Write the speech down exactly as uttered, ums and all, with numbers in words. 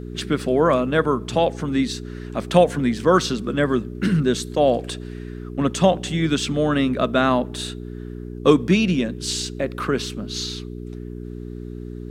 before. I never taught from these, I've taught from these verses, but never this thought. I want to talk to you this morning about obedience at Christmas.